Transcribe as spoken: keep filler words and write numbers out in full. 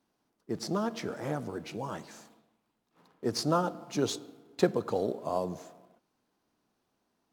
It's not your average life. It's not just typical of